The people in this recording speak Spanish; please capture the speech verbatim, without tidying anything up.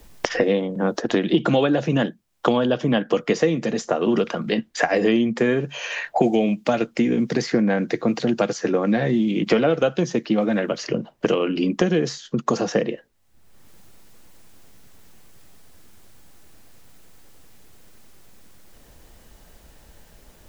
Sí, no, terrible. ¿Y cómo ves la final? ¿Cómo ves la final? Porque ese Inter está duro también. O sea, ese Inter jugó un partido impresionante contra el Barcelona y yo la verdad pensé que iba a ganar el Barcelona, pero el Inter es cosa seria.